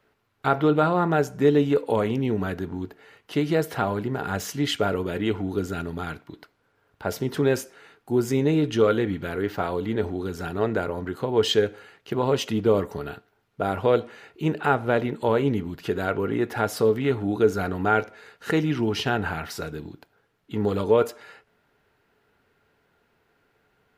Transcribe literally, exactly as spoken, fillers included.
عبدالبها هم از دل یه آیینی اومده بود که یکی از تعالیم اصلیش برابری حقوق زن و مرد بود. پس میتونست گزینه جالبی برای فعالین حقوق زنان در آمریکا باشه که باهاش دیدار کنن. به هر حال این اولین آیینی بود که درباره تساوی حقوق زن و مرد خیلی روشن حرف زده بود. این ملاقات